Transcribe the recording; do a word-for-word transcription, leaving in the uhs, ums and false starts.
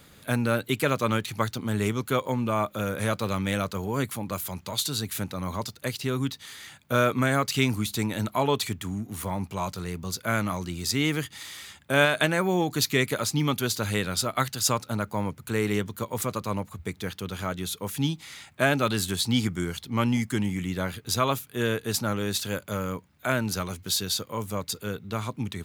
En uh, ik heb dat dan uitgebracht op mijn labelke, omdat uh, hij had dat aan mij laten horen. Ik vond dat fantastisch. Ik vind dat nog altijd echt heel goed. Uh, maar hij had geen goesting in al het gedoe van platenlabels en al die gezever. Uh, en hij wou ook eens kijken, als niemand wist dat hij daar achter zat en dat kwam op een klein labelke, of dat, dat dan opgepikt werd door de radios of niet. En dat is dus niet gebeurd. Maar nu kunnen jullie daar zelf uh, eens naar luisteren uh, en zelf beslissen of dat, uh, dat had moeten gebeuren.